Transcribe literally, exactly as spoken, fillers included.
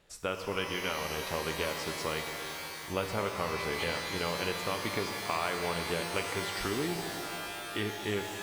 That's what I do now, and I tell the guests, it's like, let's have a conversation, yeah. you know, and it's not because I want to get, like, because truly, if, if